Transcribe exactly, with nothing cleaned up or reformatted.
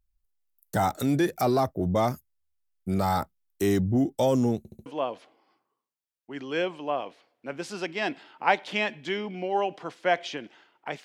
Ka ndị Alakụba na-ebu ọnụ. Love. We live love. Now this is again, I can't do moral perfection.